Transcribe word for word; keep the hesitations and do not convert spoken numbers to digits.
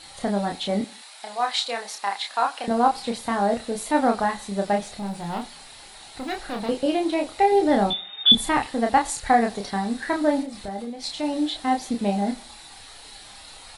to the luncheon, and washed down a spatchcock and a lobster salad with several glasses of iced moselle, I ate and drank very little, and sat for the best part of the time crumbling his bread in a strange, absent manner.